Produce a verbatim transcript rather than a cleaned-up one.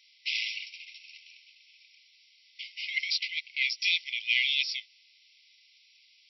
Sure, this trick is definitely awesome.